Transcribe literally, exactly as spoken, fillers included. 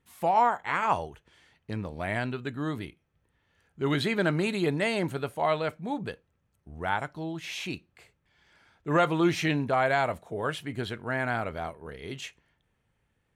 far out in the land of the groovy. There was even a media name for the far-left movement, radical chic. The revolution died out, of course, because it ran out of outrage.